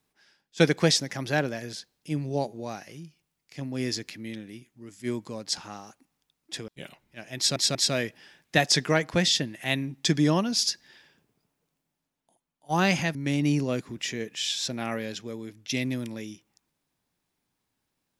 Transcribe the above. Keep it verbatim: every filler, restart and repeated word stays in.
So the question that comes out of that is, in what way can we as a community reveal God's heart to it? Yeah. You know, and so, so, so that's a great question. And to be honest, I have many local church scenarios where we've genuinely